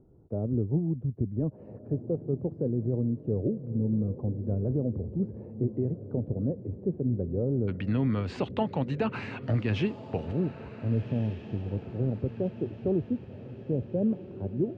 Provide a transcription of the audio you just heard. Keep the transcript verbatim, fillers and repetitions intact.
Vous vous doutez bien, Christophe Pourcel et Véronique Roux, binôme candidat l'Aveyron pour tous, et Éric Cantournet et Stéphanie Bailleul, binôme sortant candidat engagé pour vous. Un échange que vous retrouverez en podcast sur le site C F M Radio.